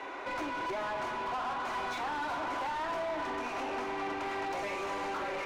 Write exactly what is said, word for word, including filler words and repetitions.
阳光照到你，玫瑰